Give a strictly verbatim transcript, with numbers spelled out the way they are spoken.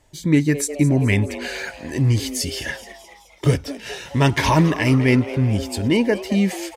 ich mir jetzt im Moment nicht sicher. Gut, man kann einwenden, nicht so negativ,